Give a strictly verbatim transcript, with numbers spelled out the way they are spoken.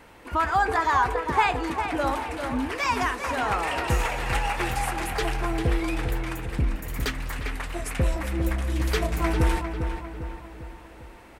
Von unserer Peggy Club Mega Show.